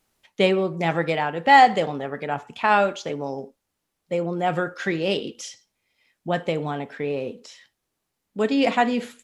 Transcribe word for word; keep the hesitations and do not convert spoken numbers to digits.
They will never get out of bed. They will never get off the couch. They will, they will never create what they want to create. What do you, how do you